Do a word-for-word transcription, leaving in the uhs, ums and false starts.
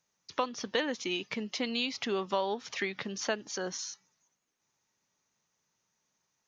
Responsibility continues to evolve through consensus.